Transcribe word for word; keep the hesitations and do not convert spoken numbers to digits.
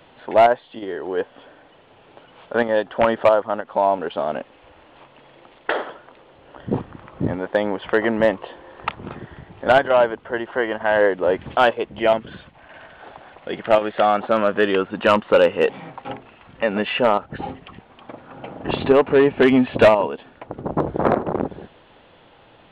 last year with, I think I had twenty-five hundred kilometers on it. And the thing was friggin' mint. And I drive it pretty friggin' hard. Like, I hit jumps. Like you probably saw in some of my videos, the jumps that I hit. And the shocks are still pretty friggin' solid.